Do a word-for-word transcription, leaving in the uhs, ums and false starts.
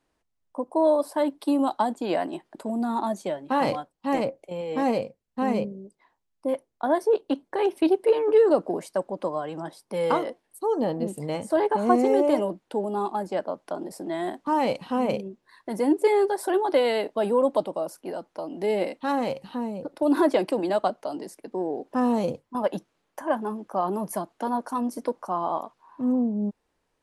ここ最近はアジアに、東南アジアにハはい、マってはい、て、はい、はい。うん、で、私一回フィリピン留学をしたことがありましあ、て、そうなんでうん、すね。それがへ初めてえ、の東南アジアだったんですね。はい、はい、うん、で全然私それまではヨーロッパとかが好きだったんで、はい、はい、東南アジア興味なかったんですけど、はい。なんか行ったらなんかあの雑多な感じとか、うん、うん、